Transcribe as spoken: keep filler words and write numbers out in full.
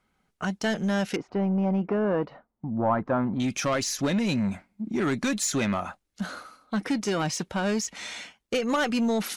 I don't know if it's doing me any good. Why don't you try swimming? You're a good swimmer. I could do, I suppose. It might be more